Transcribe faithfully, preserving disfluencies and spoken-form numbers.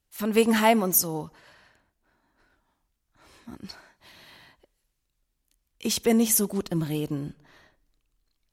Von wegen Heim und so. Mann. Ich bin nicht so gut im Reden.